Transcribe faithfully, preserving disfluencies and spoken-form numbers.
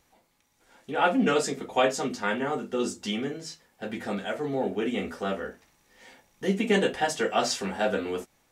You know, I've been noticing for quite some time now that those demons have become ever more witty and clever. They began to pester us from heaven with